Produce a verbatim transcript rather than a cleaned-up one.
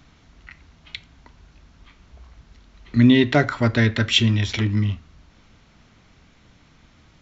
Мне и так хватает общения с людьми.